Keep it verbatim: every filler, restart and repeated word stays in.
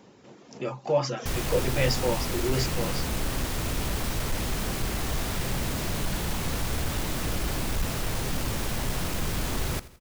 Your course, ah, you got the best course, the worst course.